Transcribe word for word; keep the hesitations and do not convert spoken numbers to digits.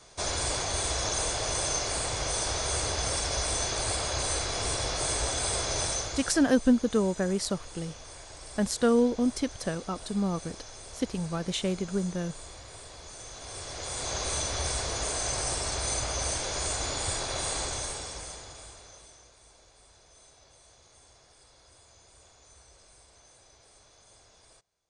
Dixon opened the door very softly and stole on tiptoe up to Margaret, sitting by the shaded window.